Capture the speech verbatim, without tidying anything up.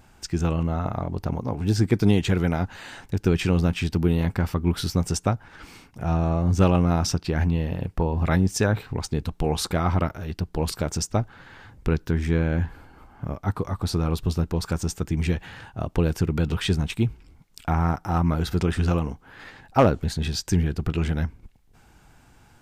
zelená, alebo tam, no vždy, keď to nie je červená, tak to väčšinou značí, že to bude nejaká fakt luxusná cesta. A zelená sa tiahne po hraniciach, vlastne je to poľská, je to poľská cesta, pretože ako, ako sa dá rozpoznať poľská cesta tým, že Poliaci robia dlhšie značky a, a majú svetlejšiu zelenú. Ale myslím, že s tým, že je to predĺžené.